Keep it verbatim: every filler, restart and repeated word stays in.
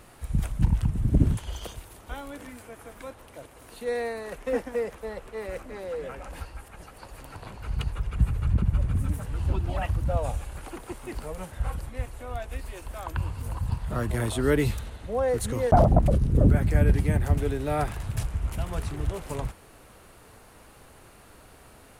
Am prins să văd că ce Alright guys, you ready? Let's go. We're back at it again, alhamdulillah.